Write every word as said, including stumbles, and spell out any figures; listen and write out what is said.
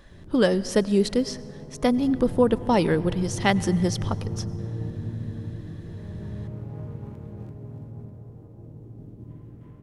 "Hullo," said Eustace, standing before the fire with his hands in his pockets.